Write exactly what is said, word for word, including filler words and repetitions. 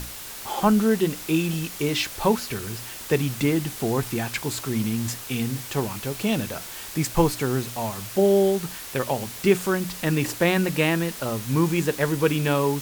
one hundred eighty-ish posters that he did for theatrical screenings in Toronto, Canada. These posters are bold, they're all different, and they span the gamut of movies that everybody knows,